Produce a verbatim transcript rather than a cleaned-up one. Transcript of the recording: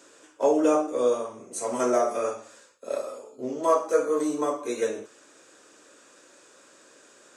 අවුලක් සමහරවිට උන්මත්තක වීමක්, ඒ කියන්නේ